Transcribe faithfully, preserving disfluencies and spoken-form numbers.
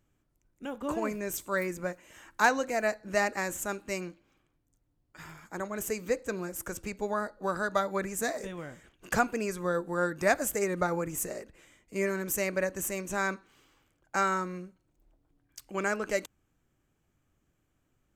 no, go coin ahead. this phrase, but I look at it, that as something, I don't want to say victimless, because people were, were hurt by what he said. They were. Companies were, were devastated by what he said. You know what I'm saying? But at the same time, um, when I look at